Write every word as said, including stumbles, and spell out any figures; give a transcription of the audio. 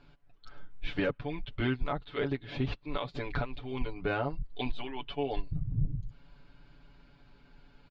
Schwerpunkt bilden aktuelle Geschichten aus den Kantonen Bern und Solothurn.